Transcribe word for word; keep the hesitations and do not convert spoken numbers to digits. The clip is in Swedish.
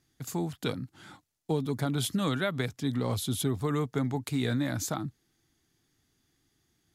foten. Och då kan du snurra bättre i glaset så du får upp en bouquet i näsan.